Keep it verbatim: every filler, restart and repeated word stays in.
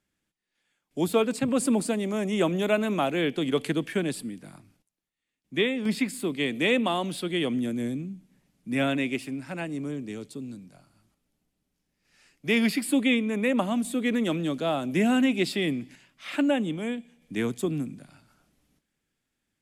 오스왈드 챔버스 목사님은 이 염려라는 말을 또 이렇게도 표현했습니다. 내 의식 속에, 내 마음 속의 염려는 내 안에 계신 하나님을 내어 쫓는다. 내 의식 속에 있는, 내 마음 속에 있는 염려가 내 안에 계신 하나님을 내어 쫓는다.